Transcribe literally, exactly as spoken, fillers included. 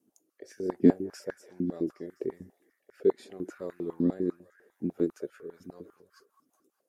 It is again set in Malgudi, a fictional town where Ryan invented for his novels.